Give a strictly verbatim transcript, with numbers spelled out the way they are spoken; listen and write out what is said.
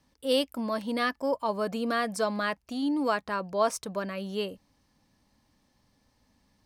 एक महिनाको अवधिमा जम्मा तिनवटा बस्ट बनाइए।